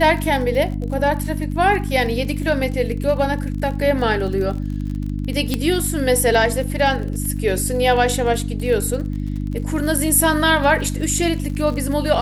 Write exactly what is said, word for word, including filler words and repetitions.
derken bile o kadar trafik var ki yani yedi kilometrelik yol bana kırk dakikaya mal oluyor. Bir de gidiyorsun mesela işte fren sıkıyorsun, yavaş yavaş gidiyorsun. E, kurnaz insanlar var. İşte üç şeritlik yol bizim oluyor